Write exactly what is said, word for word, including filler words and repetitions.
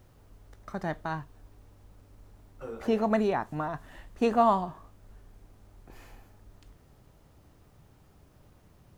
เข้าใจปะพี่ก็ไม่ได้อยากมาพี่ก็